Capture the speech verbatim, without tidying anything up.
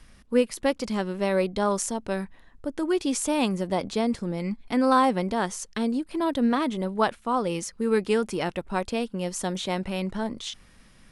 We expected to have a very dull supper, but the witty sayings of that gentleman enlivened us, and you cannot imagine of what follies we were guilty after partaking of some champagne punch.